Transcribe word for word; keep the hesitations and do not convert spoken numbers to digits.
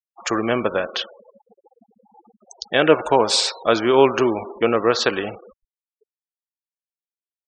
to remember that. And of course, as we all do universally,